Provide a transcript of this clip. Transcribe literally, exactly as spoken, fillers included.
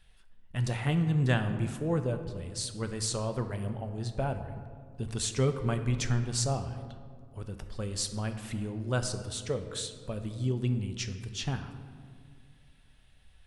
and to hang them down before that place where they saw the ram always battering, that the stroke might be turned aside, or that the place might feel less of the strokes by the yielding nature of the chaff.